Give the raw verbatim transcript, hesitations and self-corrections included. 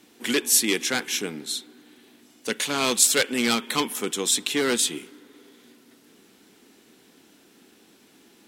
glitzy attractions, the clouds threatening our comfort or security.